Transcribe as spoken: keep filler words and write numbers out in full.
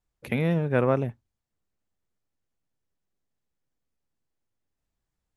रखेंगे घर वाले।